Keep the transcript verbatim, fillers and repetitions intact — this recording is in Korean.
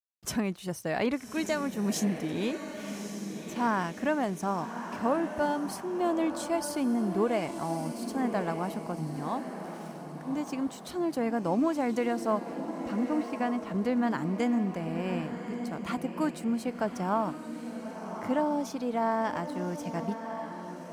정해주셨어요. 아, 이렇게 꿀잠을 주무신 뒤. 자, 그러면서 겨울밤 숙면을 취할 수 있는 노래 어, 추천해달라고 하셨거든요. 근데 지금 추천을 저희가 너무 잘 드려서 방송 시간에 잠들면 안 되는데, 그쵸? 다 듣고 주무실 거죠? 그러시리라 아주 제가 믿